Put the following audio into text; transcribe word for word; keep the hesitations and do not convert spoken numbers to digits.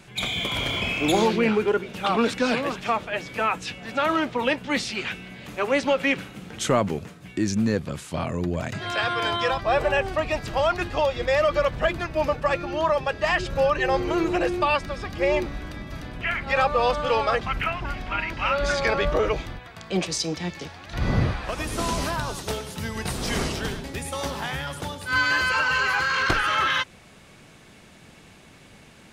We want to win, we've got to be tough. Let's go. As tough as guts. There's no room for limp-wrists here. Now, where's my bib? Trouble is never far away. What's happening? Get up. I haven't had friggin' time to call you, man. I've got a pregnant woman breaking water on my dashboard and I'm moving as fast as I can. Get up to hospital, mate. I told you, bloody bug. This is going to be brutal. Interesting tactic. Oh, this old house once knew its children. This old house once knew its